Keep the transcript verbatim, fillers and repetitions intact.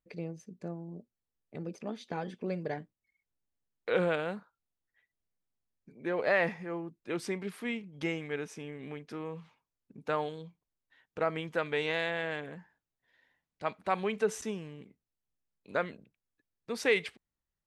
criança, então é muito nostálgico lembrar. Aham. Eu, é, eu, eu sempre fui gamer, assim, muito. Então, pra mim também é. Tá, tá muito assim. na- Não sei, tipo.